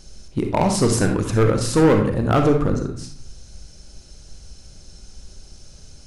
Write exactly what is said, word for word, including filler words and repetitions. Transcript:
He also sent with her a sword and other presents.